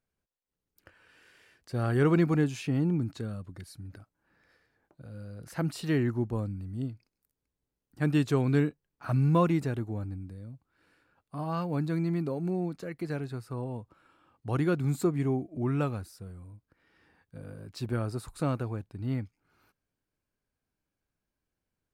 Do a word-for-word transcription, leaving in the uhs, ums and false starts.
자, 여러분이 보내주신 문자 보겠습니다. 어, 삼칠일구 번님이 현디 저 오늘 앞머리 자르고 왔는데요. 아, 원장님이 너무 짧게 자르셔서 머리가 눈썹 위로 올라갔어요. 어, 집에 와서 속상하다고 했더니